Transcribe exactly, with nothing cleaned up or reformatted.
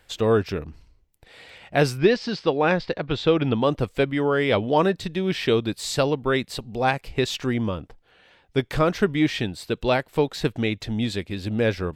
storage room. As this is the last episode in the month of February, I wanted to do a show that celebrates Black History Month. The contributions that Black folks have made to music is immeasurable.